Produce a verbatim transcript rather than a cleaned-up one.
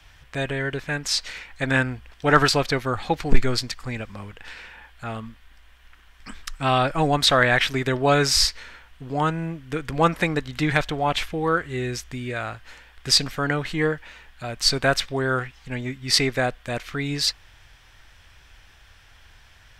that air defense, and then whatever's left over hopefully goes into cleanup mode. Um, uh, oh, I'm sorry, actually there was one, the, the one thing that you do have to watch for is the uh, this Inferno here. Uh, so that's where you know you, you save that, that freeze.